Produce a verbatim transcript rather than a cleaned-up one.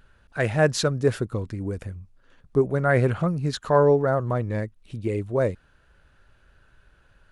I had some difficulty with him, but when I had hung his collar round my neck, he gave way.